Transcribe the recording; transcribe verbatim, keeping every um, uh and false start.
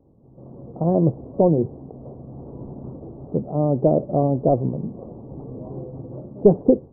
I am astonished that our, go- our government just sits